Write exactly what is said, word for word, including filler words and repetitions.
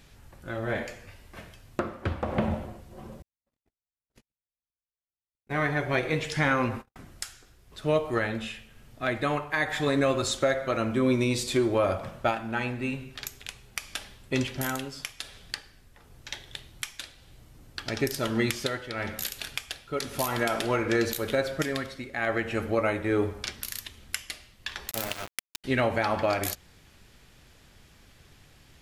All right. Now I have my inch pound torque wrench. I don't actually know the spec, but I'm doing these to uh, about ninety inch pounds. I did some research and I couldn't find out what it is, but that's pretty much the average of what I do. Uh, you know, valve body.